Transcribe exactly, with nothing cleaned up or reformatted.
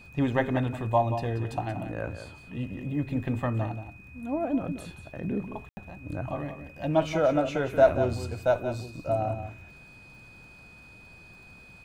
He was recommended for voluntary retirement. Yes. You, you can confirm that. No, I know. I do. Okay. Yeah. All right. I'm not sure. I'm not sure if that was if that was. Uh,